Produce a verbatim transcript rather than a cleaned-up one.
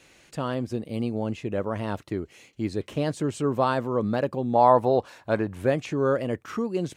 times than anyone should ever have to. He's a cancer survivor, a medical marvel, an adventurer, and a true inspiration.